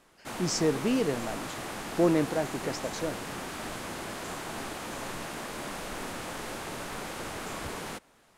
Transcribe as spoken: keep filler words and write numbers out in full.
y servir, hermanos, pone en práctica esta acción.